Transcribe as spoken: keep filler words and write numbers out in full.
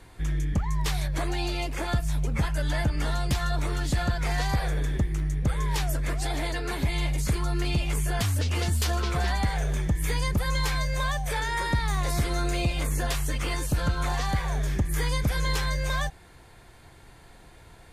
Mm. Put me in cuffs, we bout to let them know, know who's your girl. So put your hand in my hand, if she with me, it's us against the world. Sing it to me one more time. If she with me, it's us against the world. Sing it to me one more time.